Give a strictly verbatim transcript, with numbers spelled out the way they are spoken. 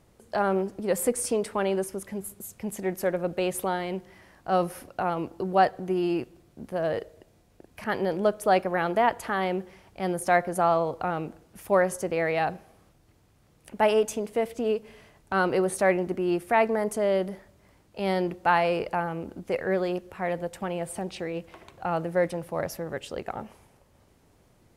Um, you know, sixteen twenty, this was con considered sort of a baseline of um, what the, the continent looked like around that time, and the Stark is all um, forested area. By eighteen fifty, um, it was starting to be fragmented, and by um, the early part of the twentieth century, uh, the virgin forests were virtually gone.